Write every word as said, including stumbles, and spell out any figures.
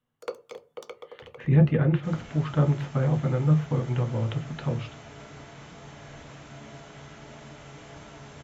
Sie hat die Anfangsbuchstaben zwei aufeinanderfolgender Worte vertauscht.